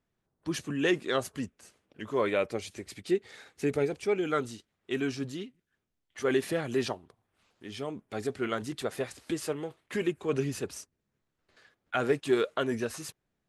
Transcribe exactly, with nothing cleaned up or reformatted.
Push-pull leg et un split. Du coup, regarde, attends, je vais t'expliquer. C'est par exemple, tu vois, le lundi et le jeudi, tu vas aller faire les jambes. Les jambes, par exemple, le lundi, tu vas faire spécialement que les quadriceps avec euh, un exercice.